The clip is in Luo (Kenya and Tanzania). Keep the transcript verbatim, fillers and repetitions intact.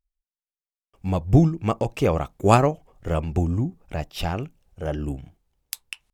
Mabul ma okiewo rakwaro, rambulu, rachal, ralum.